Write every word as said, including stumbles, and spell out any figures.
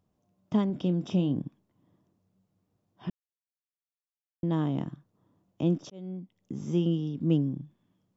Tan Kim Ching, Nair, and Chen Zhiming.